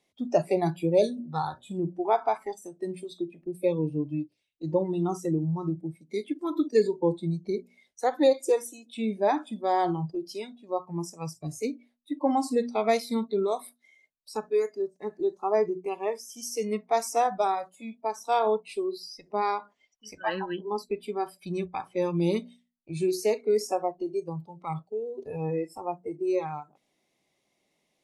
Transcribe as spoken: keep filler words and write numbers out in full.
tout à fait naturel, bah, tu ne pourras pas faire certaines choses que tu peux faire aujourd'hui. Et donc, maintenant, c'est le moment de profiter. Tu prends toutes les opportunités. Ça peut être celle-ci, tu y vas, tu vas à l'entretien, tu vois comment ça va se passer. Tu commences le travail si on te l'offre. Ça peut être le, le travail de tes rêves. Si ce n'est pas ça, bah, tu passeras à autre chose. C'est pas, c'est pas forcément ce que tu vas finir par faire, mais je sais que ça va t'aider dans ton parcours, euh, ça va t'aider à,